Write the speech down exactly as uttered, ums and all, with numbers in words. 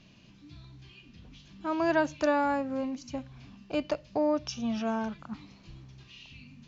а мы расстраиваемся это очень жарко